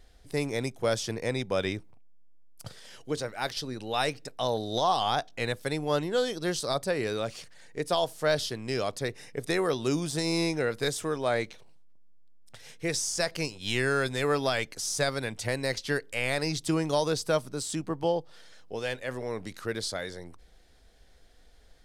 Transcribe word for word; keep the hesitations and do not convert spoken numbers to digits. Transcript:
Thing, any question, anybody, which I've actually liked a lot. And if anyone, you know, there's, I'll tell you, like, it's all fresh and new. I'll tell you, if they were losing or if this were like his second year and they were like seven and ten next year and he's doing all this stuff at the Super Bowl, well, then everyone would be criticizing.